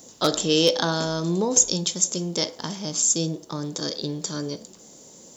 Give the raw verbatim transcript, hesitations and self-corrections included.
Okay, uh most interesting that I have seen on the internet